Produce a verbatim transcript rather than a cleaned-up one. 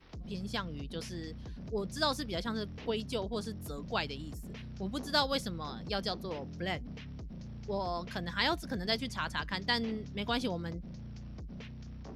偏向于就是我知道是比较像是归咎或是责怪的意思，我不知道为什么要叫做 blame， 我可能还要可能再去查查看，但没关系，我们